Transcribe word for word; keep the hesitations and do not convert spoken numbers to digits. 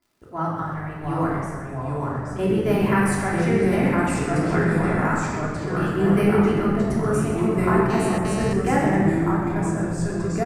while honoring yours. yours. Maybe they have structures there to learn more about. Maybe they would be open to listening to a podcast episode together.